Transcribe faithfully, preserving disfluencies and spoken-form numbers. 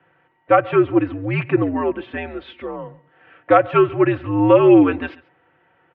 God chose what is weak in the world to shame the strong. God chose what is low and dis-